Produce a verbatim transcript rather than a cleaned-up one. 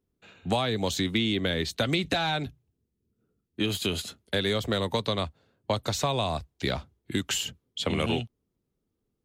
vaimosi viimeistä mitään. Just just. Eli jos meillä on kotona vaikka salaattia, yksi semmoinen mm-hmm. ru-